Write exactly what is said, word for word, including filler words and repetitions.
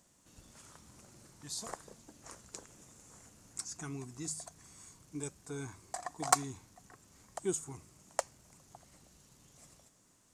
Yes, it's coming with this that uh, could be useful.